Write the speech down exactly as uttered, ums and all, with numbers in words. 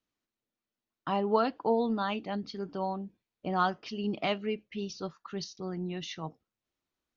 I'll work all night until dawn, and I'll clean every piece of crystal in your shop.